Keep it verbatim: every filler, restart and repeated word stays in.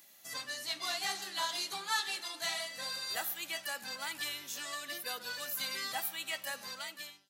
Son deuxième voyage, l'aridon, la ridondelle. La frégate a bourlingué, jolie fleur de rosier. La frégate a bourlingué.